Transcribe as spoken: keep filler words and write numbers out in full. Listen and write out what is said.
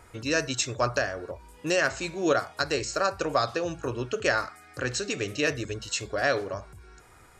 vendita di cinquanta euro. Nella figura a destra trovate un prodotto che ha prezzo di vendita di venticinque euro.